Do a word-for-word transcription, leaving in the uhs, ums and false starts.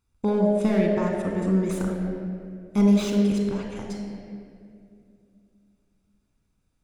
All very bad for little Mither. And he shook his black head.